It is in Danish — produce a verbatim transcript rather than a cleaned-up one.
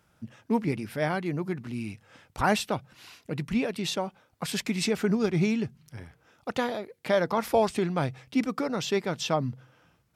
Nu bliver de færdige, nu kan de blive præster, og det bliver de så, og så skal de se at finde ud af det hele. Ja. Og der kan jeg da godt forestille mig, de begynder sikkert som